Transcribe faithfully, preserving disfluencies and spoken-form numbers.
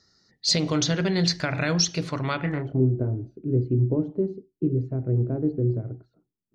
Se'n conserven els carreus que formaven els muntants, les impostes i les arrencades dels arcs.